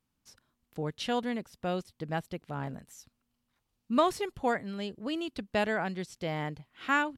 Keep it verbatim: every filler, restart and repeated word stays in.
for children exposed to domestic violence. Most importantly, we need to better understand how